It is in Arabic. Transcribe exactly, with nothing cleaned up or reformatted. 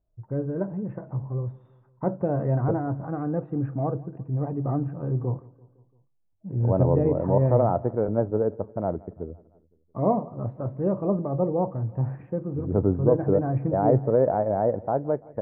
وكذا، لا هي شقه وخلاص. حتى يعني انا انا عن نفسي مش معارض فكره ان الواحد يبقى عنده شقه ايجار آه، وانا برضو كبدايه حياه مؤخرا يعني. على فكره الناس بدات تقتنع بالفكر ده. اه اصل اصل هي خلاص بقى ده الواقع، انت شايف الظروف ده الاقتصاديه اللي بالظبط احنا بقينا ده. عايشين يعني عايز فيها. تغير عاي- عاي- مش عاجبك